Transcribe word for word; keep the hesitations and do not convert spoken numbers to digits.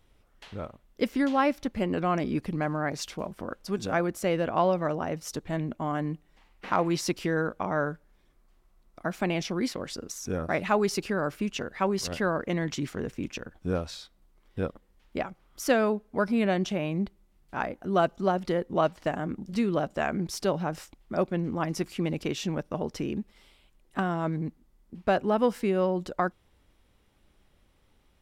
Yeah. If your life depended on it, you could memorize twelve words, which yeah. I would say that all of our lives depend on how we secure our our financial resources, yeah. right? How we secure our future, how we secure right. our energy for the future. Yes. Yeah. Yeah. So working at Unchained, I loved, loved it, loved them, do love them, still have open lines of communication with the whole team. Um, but Level Field, our